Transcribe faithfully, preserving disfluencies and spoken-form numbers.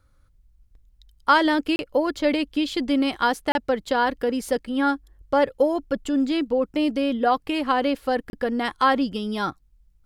हालां-के ओह् छड़े किश दिनें आस्तै प्रचार करी सकियां, पर ओह् पचुंजें वोटें दे लौह्‌के हारे फर्क कन्नै हारी गेइयां।